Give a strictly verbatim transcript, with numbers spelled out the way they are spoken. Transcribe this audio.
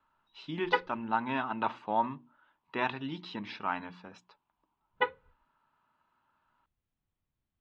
hielt dann lange an der Form der Reliquienschreine fest.